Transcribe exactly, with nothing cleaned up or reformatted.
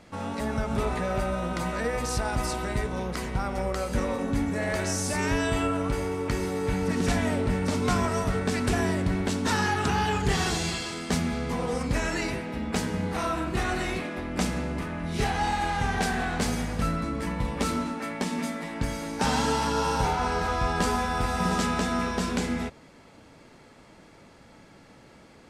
In the book of Aesop's fable, I wanna go there soon. Today, tomorrow, today, oh, oh, Nelly, oh, Nelly, oh, Nelly, yeah. Ah.